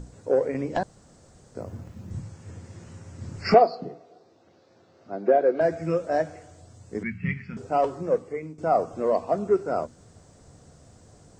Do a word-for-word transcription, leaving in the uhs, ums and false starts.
or any act. Trust Him. And that imaginal act, if it takes a thousand or ten thousand or a hundred thousand,